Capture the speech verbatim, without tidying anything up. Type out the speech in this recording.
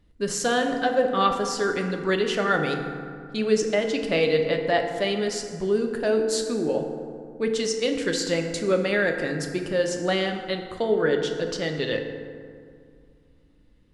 The son of an officer in the British Army, he was educated at that famous Blue Coat School, which is interesting to Americans because Lamb and Coleridge attended it.